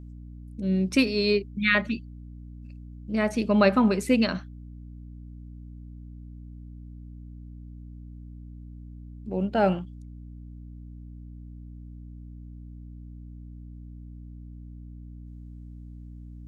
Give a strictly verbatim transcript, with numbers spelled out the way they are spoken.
Ừ, chị nhà chị nhà chị có mấy phòng vệ sinh ạ? Bốn tầng.